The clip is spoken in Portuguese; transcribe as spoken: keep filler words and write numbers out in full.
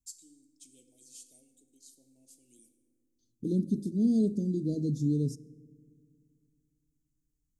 que tiver mais estável, que eu penso em formar uma família. Eu lembro que tu não era tão ligado a dinheiro assim.